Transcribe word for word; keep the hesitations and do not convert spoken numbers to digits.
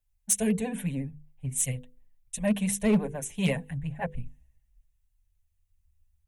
"What must I do for you," he said, "to make you stay with us here and be happy?"